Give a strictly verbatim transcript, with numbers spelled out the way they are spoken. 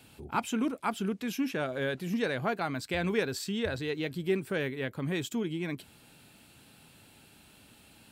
Absolut, absolut. Det synes jeg, det synes jeg da i høj grad, man skal. Nu vil jeg da sige, altså jeg, jeg gik ind, før jeg, jeg kom her i studiet, gik ind og